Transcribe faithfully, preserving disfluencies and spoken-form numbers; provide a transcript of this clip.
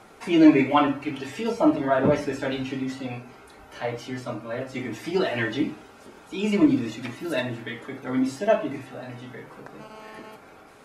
feeling they wanted people to feel something right away, so they started introducing Tai Chi or something like that, so you can feel energy. It's easy when you do this, you can feel the energy very quickly. Or when you sit up, you can feel energy very quickly.